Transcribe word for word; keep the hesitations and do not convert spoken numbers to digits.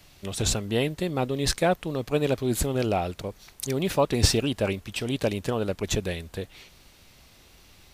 Nello stesso ambiente, ma ad ogni scatto uno prende la posizione dell'altro e ogni foto è inserita, rimpicciolita all'interno della precedente.